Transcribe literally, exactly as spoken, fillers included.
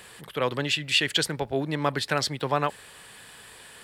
która odbędzie się dzisiaj wczesnym popołudniem, ma być transmitowana